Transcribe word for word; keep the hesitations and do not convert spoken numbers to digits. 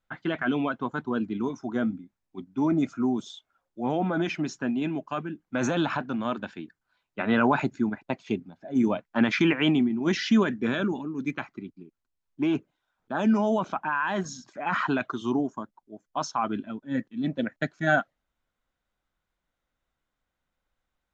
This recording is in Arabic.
احكي لك عليهم وقت وفاة والدي اللي وقفوا جنبي وادوني فلوس وهم مش مستنيين مقابل، ما زال لحد النهارده فيا. يعني لو واحد فيهم محتاج خدمه في اي وقت انا اشيل عيني من وشي واديها له واقول له دي تحت رجليك. ليه؟ لانه هو في اعز في احلك ظروفك وفي اصعب الاوقات اللي انت محتاج فيها